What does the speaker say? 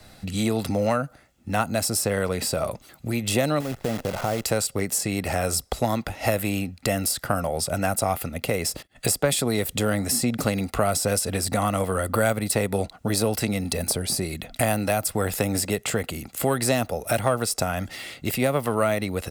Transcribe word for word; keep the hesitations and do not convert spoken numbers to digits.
yield more? Not necessarily so. We generally think that high test weight seed has plump, heavy, dense kernels, and that's often the case, especially if during the seed cleaning process it has gone over a gravity table, resulting in denser seed. And that's where things get tricky. For example, at harvest time, if you have a variety with